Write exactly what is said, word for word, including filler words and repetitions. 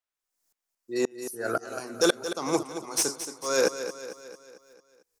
Sí, sí, a la, a la gente le gusta mucho como ese tipo de,